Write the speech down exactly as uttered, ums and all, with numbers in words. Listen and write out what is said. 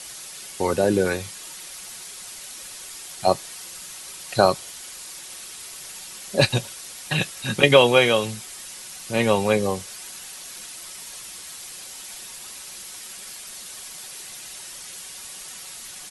โอ้ได้เลยครับครับไม่งงไม่งงไม่งงไม่งง